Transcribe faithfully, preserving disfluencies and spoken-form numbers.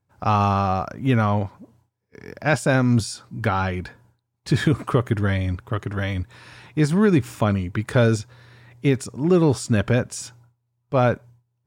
uh, you know, S M's guide to Crooked Rain, Crooked Rain is really funny because it's little snippets, but